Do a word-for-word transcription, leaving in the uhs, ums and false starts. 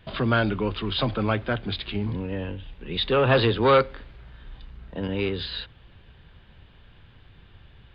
For a man to go through something like that, Mister Keene. Yes, but he still has his work, and he's